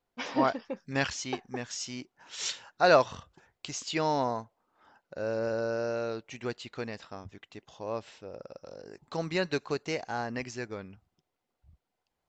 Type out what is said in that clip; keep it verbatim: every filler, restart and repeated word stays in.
Ouais, merci, merci. Alors, question, euh, tu dois t'y connaître, hein, vu que tu es prof. Euh, combien de côtés a un hexagone?